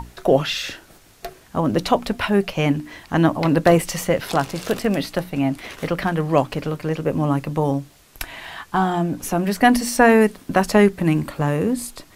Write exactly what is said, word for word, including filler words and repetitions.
squash. I want the top to poke in and I want the base to sit flat. If you put too much stuffing in, it'll kind of rock. It'll look a little bit more like a ball. Um, so I'm just going to sew that opening closed.